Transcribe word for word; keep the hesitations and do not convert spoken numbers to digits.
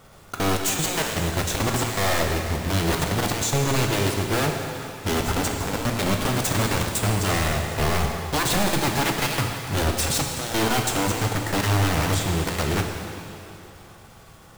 그 추진력, 그 전문가의 부분이 전문적 신분에 대해서도 어떤 전문가 지원자와 또 신문들이 칠십 대나 전문가 교양을 나누십니다.